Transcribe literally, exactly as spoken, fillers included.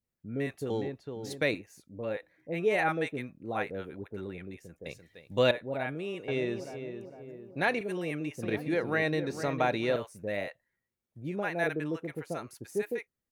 mental mental space. But and yeah, I'm making light of it with the Liam Neeson thing. But what I mean is, not even Liam Neeson, but if you had ran into somebody else that you might not have been looking for something specific,